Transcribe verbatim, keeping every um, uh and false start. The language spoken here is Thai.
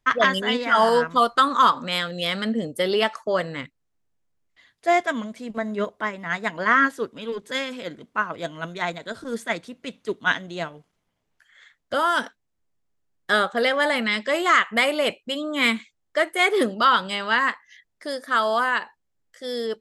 อาอาสอย่างนี้ยาเขามเขาต้องออกแนวเนี้ยมันถึงจะเรียกคนน่ะเจ๊แต่บางทีมันเยอะไปนะอย่างล่าสุดไม่รู้เจ๊เห็นหรือเปล่าอย่างลำไยเนี่ยก็คือใส่ที่ปิดจุกมาอันเดียวก็เออเขาเรียกว่าอะไรนะก็อยากได้เรตติ้งไงก็เจ๊ถึงบอกไงว่าคือเขาอะคือ